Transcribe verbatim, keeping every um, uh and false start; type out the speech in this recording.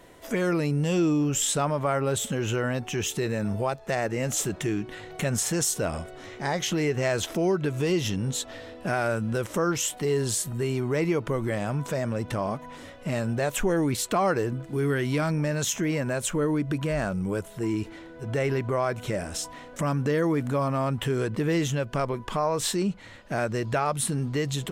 fairly new, some of our listeners are interested in what that institute consists of. Actually, it has four divisions. Uh, the first is the radio program, Family Talk, and that's where we started. We were a young ministry, and that's where we began with the, the daily broadcast. From there, we've gone on to a division of public policy, uh, the Dobson Digital